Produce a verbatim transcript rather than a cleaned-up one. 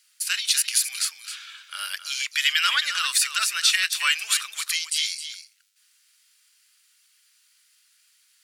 исторический смысл. И переименование городов всегда означает войну с какой-то идеей.